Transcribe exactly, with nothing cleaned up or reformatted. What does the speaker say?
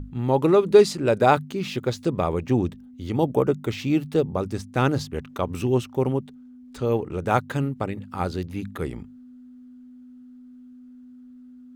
مۄغلو دٔسۍ لداخ کہِ شکستہٕ باوجوٗد، یِمو گۄڈٕ کٔشیٖر تہٕ بلتستانس پٮ۪ٹھ قبضہٕ اوس کوٚرمُت، تھٲو لداخن پنٕنۍ آزٲدی قٲیِم۔